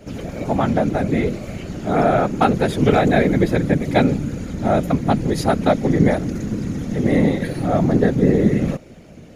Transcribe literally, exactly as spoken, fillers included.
komandan tadi, uh, pantai Sumberanyar ini bisa dijadikan uh, tempat wisata kuliner. Ini uh, menjadi